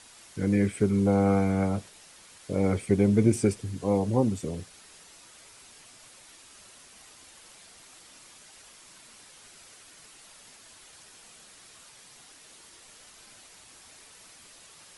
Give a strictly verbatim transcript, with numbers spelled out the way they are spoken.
يعني في ال آه، في الامبيدد سيستم، اه مهندس اه.